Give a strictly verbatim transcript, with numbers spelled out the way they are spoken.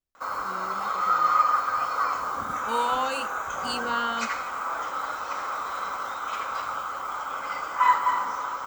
Hoy iba